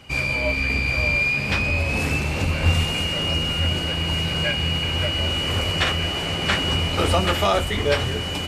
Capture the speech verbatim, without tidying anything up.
So it's under five feet out here.